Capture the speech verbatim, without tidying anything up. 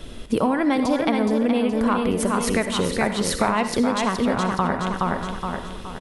The ornamented and illuminated copies of the scriptures are described in the chapter on art.